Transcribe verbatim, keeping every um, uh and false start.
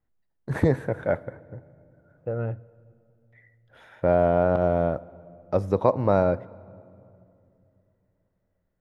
تمام. ف أصدقاء ما